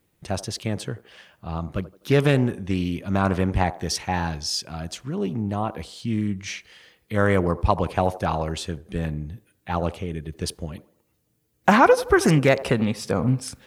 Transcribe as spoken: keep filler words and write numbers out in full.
testis cancer. Um, but given the amount of impact this has, uh, it's really not a huge area where public health dollars have been allocated at this point. How does a person get kidney stones?